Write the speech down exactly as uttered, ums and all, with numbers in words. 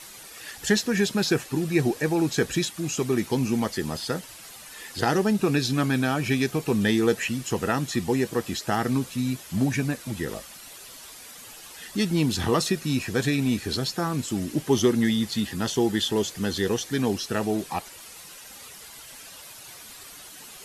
Přestože jsme se v průběhu evoluce přizpůsobili konzumaci masa, zároveň to neznamená, že je to to nejlepší, co v rámci boje proti stárnutí můžeme udělat. Jedním z hlasitých veřejných zastánců upozorňujících na souvislost mezi rostlinnou stravou a